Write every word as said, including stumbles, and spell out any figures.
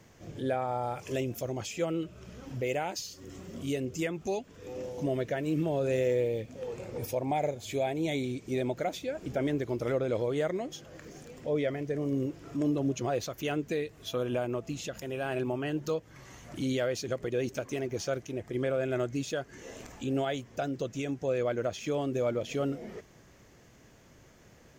la, la información veraz y en tiempo como mecanismo de, de formar ciudadanía y, y democracia, y también de controlor de los gobiernos. Obviamente en un mundo mucho más desafiante sobre la noticia generada en el momento, y a veces los periodistas tienen que ser quienes primero den la noticia y no hay tanto tiempo de valoración, de evaluación